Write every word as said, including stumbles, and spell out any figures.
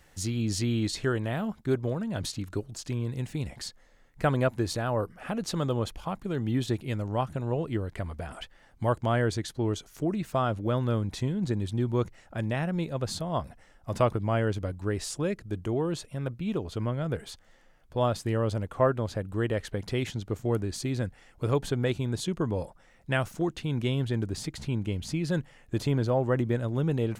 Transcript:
Z Z's Here and Now. Good morning, I'm Steve Goldstein in Phoenix. Coming up this hour, how did some of the most popular music in the rock and roll era come about? Mark Myers explores forty-five well-known tunes in his new book, Anatomy of a Song. I'll talk with Myers about Grace Slick, The Doors, and the Beatles, among others. Plus, the Arizona Cardinals had great expectations before this season, with hopes of making the Super Bowl. Now fourteen games into the sixteen-game season, the team has already been eliminated